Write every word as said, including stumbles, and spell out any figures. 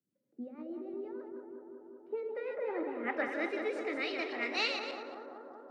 気合い入れるよ。ケント エフエム であと数日しかないんだからね。